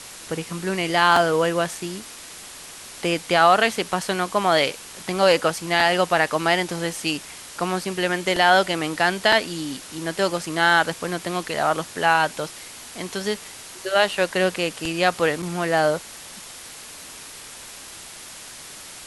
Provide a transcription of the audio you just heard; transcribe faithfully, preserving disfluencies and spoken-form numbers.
por ejemplo, un helado o algo así, te, te ahorra ese paso, no como de tengo que cocinar algo para comer, entonces sí, como simplemente helado que me encanta y, y no tengo que cocinar, después no tengo que lavar los platos. Entonces, sin duda yo creo que, que iría por el mismo lado.